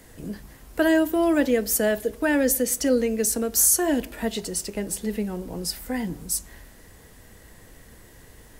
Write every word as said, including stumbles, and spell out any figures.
But I have already observed that whereas there still lingers some absurd prejudice against living on one's friends,